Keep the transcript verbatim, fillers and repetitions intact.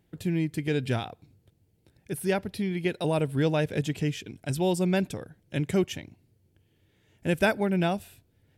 opportunity to get a job. It's the opportunity to get a lot of real-life education, as well as a mentor and coaching. And if that weren't enough,